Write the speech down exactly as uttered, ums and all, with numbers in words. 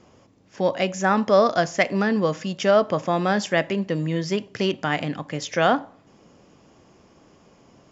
For example, a segment will feature performers rapping to music played by an orchestra.